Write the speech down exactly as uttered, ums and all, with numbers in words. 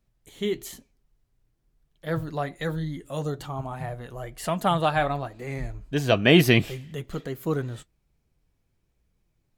hits every like every other time I have it. Like sometimes I have it, I'm like, damn, this is amazing. They, they put their foot in this.